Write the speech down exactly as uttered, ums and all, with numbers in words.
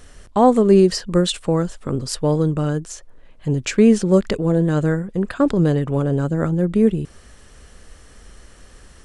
All the leaves burst forth from the swollen buds, and the trees looked at one another and complimented one another on their beauty.